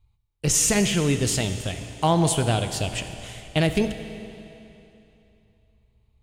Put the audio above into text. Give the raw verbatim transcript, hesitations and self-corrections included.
essentially the same thing, almost without exception. And I think